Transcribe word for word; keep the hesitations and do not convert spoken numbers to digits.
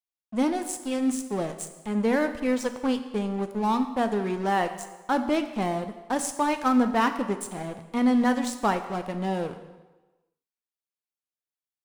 Then its skin splits, and there appears a quaint thing with long feathery legs, a big head, a spike on the back of its head, and another spike like a node.